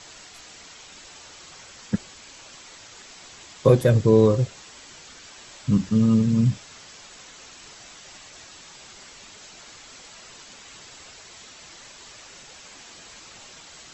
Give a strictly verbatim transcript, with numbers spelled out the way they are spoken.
Oh, campur. Mm-mm.